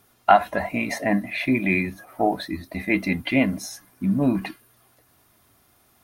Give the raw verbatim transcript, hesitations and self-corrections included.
After his and Shelley's forces defeated Jin's, he moved